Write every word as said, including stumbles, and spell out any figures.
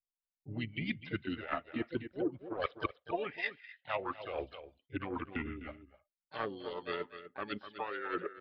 we need to do that. It's important for us to push ourselves in order to do that. I love it. I'm inspired.